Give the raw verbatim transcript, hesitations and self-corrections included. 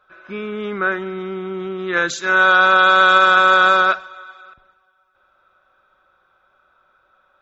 يزكي من يشاء